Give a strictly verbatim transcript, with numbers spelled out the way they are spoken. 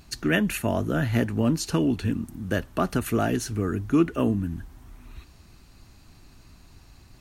His grandfather had once told him that butterflies were a good omen.